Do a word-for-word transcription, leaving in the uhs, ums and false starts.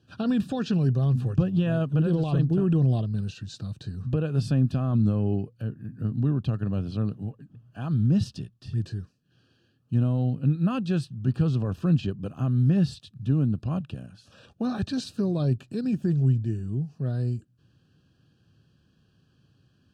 I mean, fortunately, but unfortunately. But yeah, but we, did a lot of, time, we were doing a lot of ministry stuff too. But at the same time, though, uh, we were talking about this earlier. I missed it. Me too. You know, and not just because of our friendship, but I missed doing the podcast. Well, I just feel like anything we do, right?